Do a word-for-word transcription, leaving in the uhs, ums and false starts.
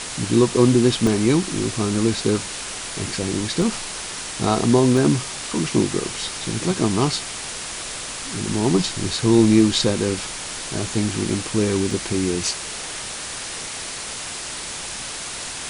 If you look under this menu, you'll find a list of exciting stuff, uh, among them functional groups. So if you click on that, in a moment, this whole new set of uh, things we can play with appears.